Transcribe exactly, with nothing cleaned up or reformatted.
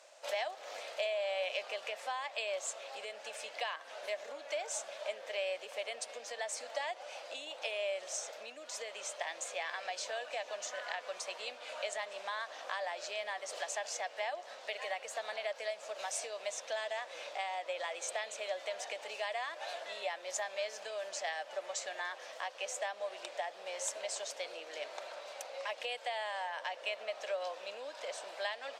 Veu? Eh, que el que fa és identificar les rutes entre diferents punts de la ciutat i eh, els minuts de distància. Amb això el que aconseguim és animar a la gent a desplaçar-se a peu, perquè d'aquesta manera té la informació més clara eh, de la distància i del temps que trigarà i, a més a més, doncs, eh, promocionar aquesta mobilitat més, més sostenible. Aquest, eh, aquest metro minut és un plànol